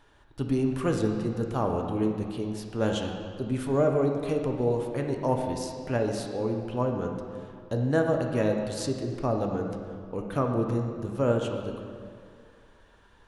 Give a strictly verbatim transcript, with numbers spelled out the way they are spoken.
to be imprisoned in the tower during the king's pleasure, to be forever incapable of any office, place, or employment, and never again to sit in parliament or come within the verge of the